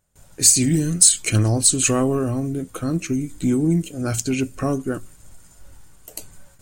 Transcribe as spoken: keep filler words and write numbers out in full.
Students can also drive around the country during and after the program.